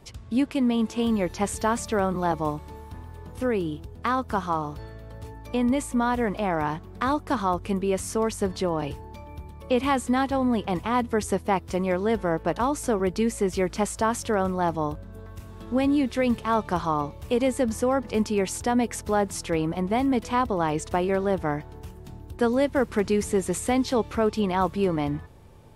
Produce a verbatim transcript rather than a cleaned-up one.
You can maintain your testosterone level. three. Alcohol. In this modern era, alcohol can be a source of joy. It has not only an adverse effect on your liver but also reduces your testosterone level. When you drink alcohol, it is absorbed into your stomach's bloodstream and then metabolized by your liver. The liver produces essential protein albumin.